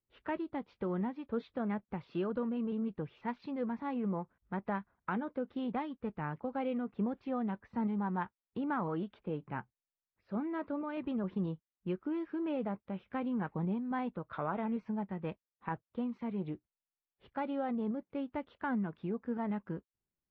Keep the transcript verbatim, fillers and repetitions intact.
光たちと同じ年となった汐留ミミと久しぬ正湯も、また、あの時抱いてた憧れの気持ちをなくさぬまま、今を生きていた。そんな灯火の日に、行方不明だった光がごねんまえと変わらぬ姿で発見される。光は眠っていた期間の記憶がなく、